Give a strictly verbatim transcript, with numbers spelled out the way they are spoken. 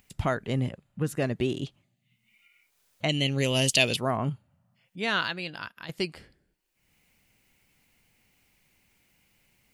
part in it was going to be. And then realized I was wrong. Yeah, I mean, I think